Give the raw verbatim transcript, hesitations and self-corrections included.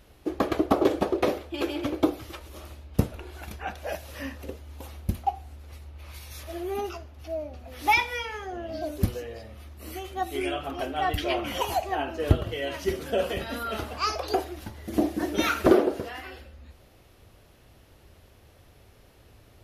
กินแล้วทำขันน้ำดีกว่าอ่านเจอโอเคชิมเลย